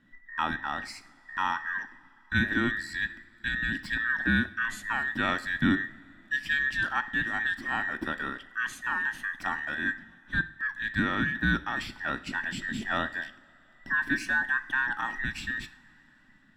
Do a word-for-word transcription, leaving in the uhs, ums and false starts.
Alas, A, E'si, E'tin asal yazıdır. İkinci Abdülhamit Han'ıdır. Asal sultanları. İdolü aşk çalışmışlardır. Profesör Doktor Ahmet Şiş.